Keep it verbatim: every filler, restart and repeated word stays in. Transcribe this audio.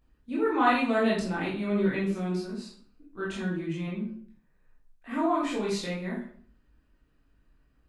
You were mighty learned tonight, you and your influences, returned Eugene. How long shall we stay here?